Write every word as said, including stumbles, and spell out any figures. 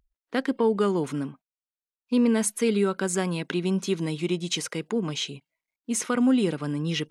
так и по уголовным. Именно с целью оказания превентивной юридической помощи и сформулированы ниже